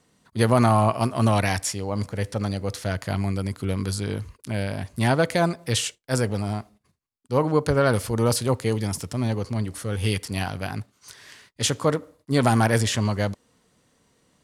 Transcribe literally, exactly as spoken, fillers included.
Ugye van a, a, a narráció, amikor egy tananyagot fel kell mondani különböző e, nyelveken, és ezekben a dolgokból például előfordul az, hogy oké, okay, ugyanazt a tananyagot mondjuk föl hét nyelven. És akkor nyilván már ez is önmagában